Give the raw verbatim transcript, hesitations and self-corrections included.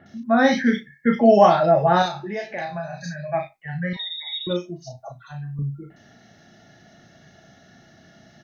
ไม่คือคือกูอ่ะแบบว่าเรียกแก๊ปมาแล้วใช่ไหมแล้วแบบแก๊ปไม่เลิกกูของสำคัญนะมึงคือ